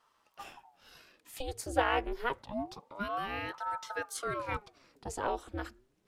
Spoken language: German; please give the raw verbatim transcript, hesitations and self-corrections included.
viel zu sagen hat und weil er die Motivation hat, das auch nach